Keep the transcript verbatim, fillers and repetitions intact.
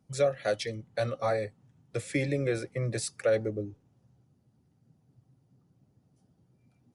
Eggs are hatching, and I, the feeling is indescribable.